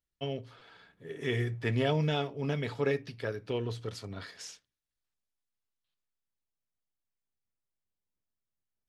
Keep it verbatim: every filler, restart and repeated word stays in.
No, eh, tenía una, una mejor ética de todos los personajes.